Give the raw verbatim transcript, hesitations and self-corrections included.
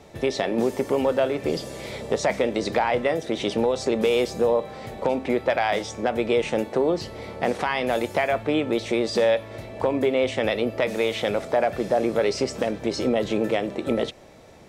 And multiple modalities. The second is guidance, which is mostly based on computerized navigation tools. And finally, therapy, which is a combination and integration of therapy delivery systems with imaging and imaging.